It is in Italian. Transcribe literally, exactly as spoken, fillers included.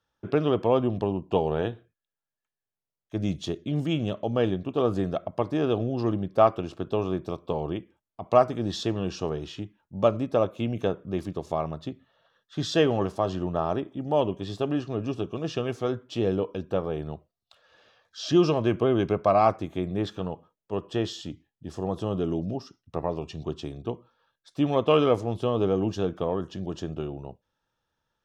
Prendo le parole di un produttore che dice: in vigna, o meglio in tutta l'azienda, a partire da un uso limitato e rispettoso dei trattori, a pratiche di semino di sovesci, bandita la chimica dei fitofarmaci, si seguono le fasi lunari in modo che si stabiliscono le giuste connessioni fra il cielo e il terreno. Si usano dei preparati che innescano processi di formazione dell'humus, il preparato cinquecento, stimolatori della funzione della luce del colore, il cinquecentouno.